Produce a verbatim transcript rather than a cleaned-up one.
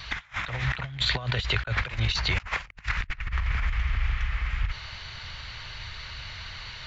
Трум-трум, сладости как принести.